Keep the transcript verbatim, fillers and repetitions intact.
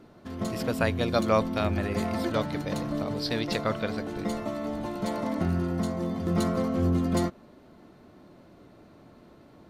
इसका साइकिल का ब्लॉग था मेरे इस ब्लॉग के पहले, तो आप उसे भी चेकआउट कर सकते हैं।